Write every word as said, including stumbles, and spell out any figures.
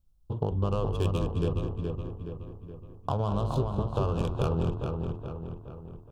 onlara atıyor diye biliyorum. Ama nasıl kurtaracaklar?